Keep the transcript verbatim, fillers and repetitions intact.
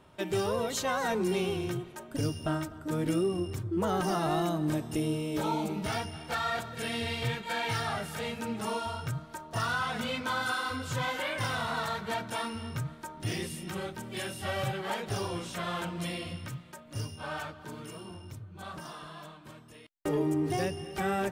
दोषान्नि कृपा कुरु महामते। ओम दत्तात्रेय दया सिंधो पाहि मां शरणागतं विस्मृत्य सर्वदोषान्मे कृपा कुरु महामते। ओम दत्तात्रेय